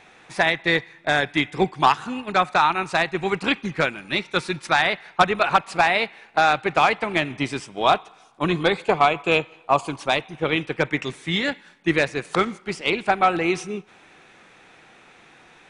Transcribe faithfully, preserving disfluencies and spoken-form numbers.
Seite äh, die Druck machen und auf der anderen Seite, wo wir drücken können. Nicht? Das sind zwei, hat, immer, hat zwei äh, Bedeutungen, dieses Wort. Und ich möchte heute aus dem zweiten Korinther Kapitel vier, die Verse fünf bis elf einmal lesen.